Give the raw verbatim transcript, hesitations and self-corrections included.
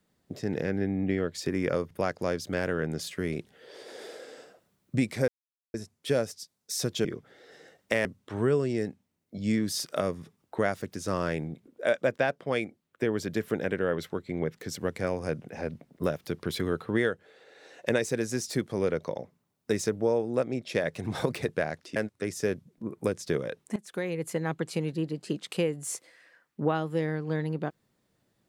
and in New York City of Black Lives Matter in the street, because it's just such a and brilliant use of graphic design. At, at that point, there was a different editor I was working with because Raquel had, had left to pursue her career. And I said, is this too political? They said, well, let me check and we'll get back to you. And they said, let's do it. That's great. It's an opportunity to teach kids while they're learning about